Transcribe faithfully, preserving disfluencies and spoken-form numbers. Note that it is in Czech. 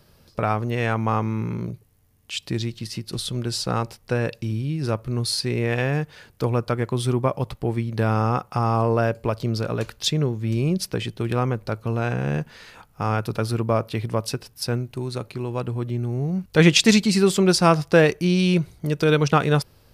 Správně, já mám čtyři tisíce osmdesát Ti, zapnu si je, tohle tak jako zhruba odpovídá, ale platím za elektřinu víc, takže to uděláme takhle a je to tak zhruba těch dvacet centů za kilowatthodinu. Takže čtyři tisíce osmdesát Ti, mě to jede možná i na